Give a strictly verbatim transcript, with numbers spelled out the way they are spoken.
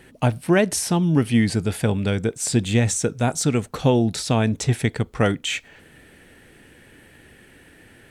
I've read some reviews of the film, though, that suggest that that sort of cold scientific approach